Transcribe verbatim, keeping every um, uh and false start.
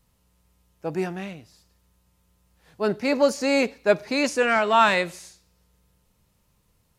They'll be amazed. When people see the peace in our lives,